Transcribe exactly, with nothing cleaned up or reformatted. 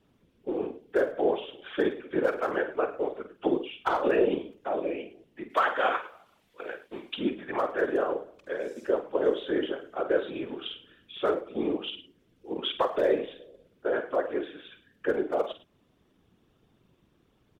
um depósito feito diretamente na conta de todos, além, além de pagar, né, um kit de material é, de campanha, ou seja, adesivos, santinhos, os papéis, né, para que esses candidatos